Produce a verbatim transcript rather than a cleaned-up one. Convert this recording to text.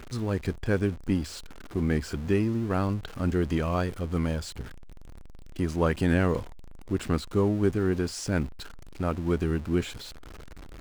is like a tethered beast who makes a daily round under the eye of the master. He is like an arrow, which must go whither it is sent, not whither it wishes.